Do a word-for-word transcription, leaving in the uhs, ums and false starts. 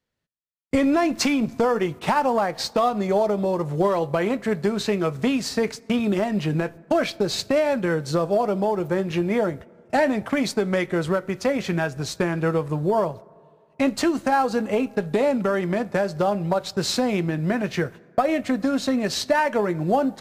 In nineteen thirty, Cadillac stunned the automotive world by introducing a V sixteen engine that pushed the standards of automotive engineering and increased the maker's reputation as the standard of the world. In two thousand eight, the Danbury Mint has done much the same in miniature by introducing a staggering one